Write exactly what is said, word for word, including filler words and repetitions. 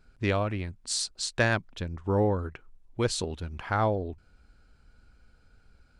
The audience stamped and roared, whistled and howled.